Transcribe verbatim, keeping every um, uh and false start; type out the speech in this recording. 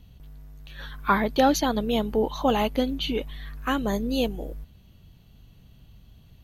而雕像的面部后来根据阿门涅姆